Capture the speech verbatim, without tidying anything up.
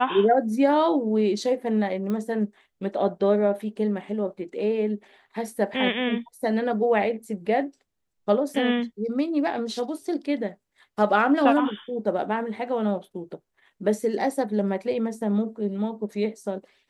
صح. راضية وشايفة ان ان مثلا متقدرة، في كلمة حلوة بتتقال، حاسة بحنان، امم. حاسة ان انا جوه عيلتي بجد. خلاص انا مش امم. يهمني بقى، مش هبص لكده، هبقى عاملة وانا صح. مبسوطة، بقى بعمل حاجة وانا مبسوطة. بس للأسف لما تلاقي مثلا ممكن موقف يحصل